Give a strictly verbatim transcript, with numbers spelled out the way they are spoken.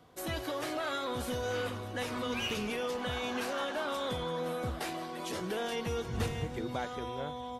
Sẽ không bao giờ đánh mất tình yêu này nữa đâu, trọn đời được bên. Chữ ba chừng á.